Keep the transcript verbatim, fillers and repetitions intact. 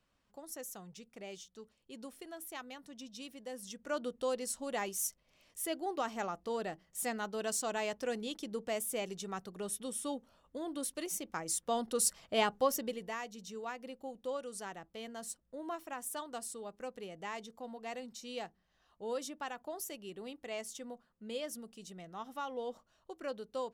concessão de crédito e do financiamento de dívidas de produtores rurais. Segundo a relatora, senadora Soraya Tronic, do P S L de Mato Grosso do Sul, um dos principais pontos é a possibilidade de o agricultor usar apenas uma fração da sua propriedade como garantia. Hoje, para conseguir um empréstimo, mesmo que de menor valor, o produtor